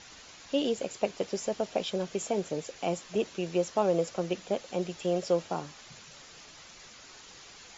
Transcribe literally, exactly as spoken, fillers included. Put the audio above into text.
He is expected to serve a fraction of his sentence, as did previous foreigners convicted and detained so far.